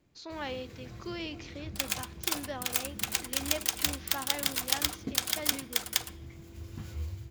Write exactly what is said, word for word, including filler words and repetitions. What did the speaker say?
La chanson a été coécrite par Timberlake, les Neptunes Pharrell Williams et Kaluuya.